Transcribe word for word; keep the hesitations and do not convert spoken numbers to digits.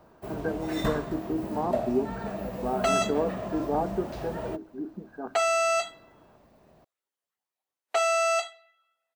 An der Universität Marburg war er dort Privatdozent und Wissenschaftler.